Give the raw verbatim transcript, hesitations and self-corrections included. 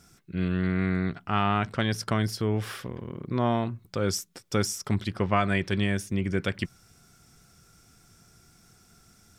A koniec końców, no to jest, to jest skomplikowane i to nie jest nigdy taki